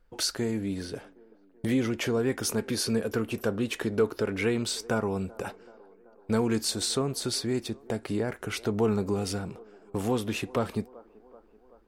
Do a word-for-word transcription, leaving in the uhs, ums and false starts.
Пская виза. Вижу человека с написанной от руки табличкой «Доктор Джеймс, Торонто». На улице солнце светит так ярко, что больно глазам. В воздухе пахнет